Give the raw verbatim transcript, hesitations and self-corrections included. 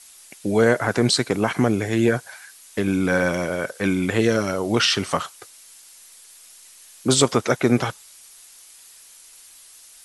وهتمسك اللحمة اللي هي ال- اللي هي وش الفخذ. بالظبط، تتأكد انت